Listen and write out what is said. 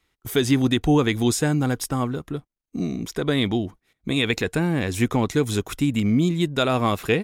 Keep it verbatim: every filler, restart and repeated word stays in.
Vous faisiez vos dépôts avec vos scènes dans la petite enveloppe, là. Hum, c'était bien beau. Mais avec le temps, ce vieux compte-là vous a coûté des milliers de dollars en frais,